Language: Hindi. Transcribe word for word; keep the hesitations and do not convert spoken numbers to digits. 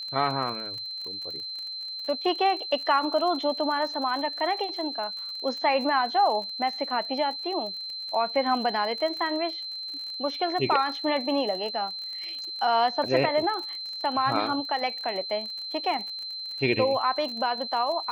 हाँ हाँ, मैं रूम पर ही। तो ठीक है, एक काम करो, जो तुम्हारा सामान रखा ना किचन का, उस साइड में आ जाओ, मैं सिखाती जाती हूँ और फिर हम बना लेते हैं सैंडविच। मुश्किल से ठीक है। पांच मिनट भी नहीं लगेगा। अ, सबसे अच्छा। पहले ना सामान हाँ हम कलेक्ट कर लेते हैं, ठीक है। ठीक है ठीक तो है। आप एक बात बताओ,